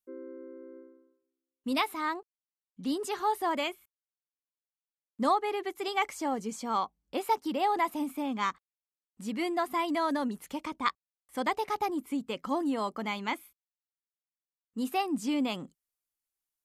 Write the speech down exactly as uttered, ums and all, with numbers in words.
皆さん、臨時放送です。ノーベル物理学賞受賞、江崎レオナ先生が自分の才能の見つけ方、育て方について講義を行います。にせんじゅうねん